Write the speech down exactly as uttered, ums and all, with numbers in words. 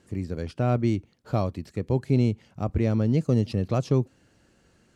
Krízové štáby, chaotické pokyny a priame nekonečné tlačovky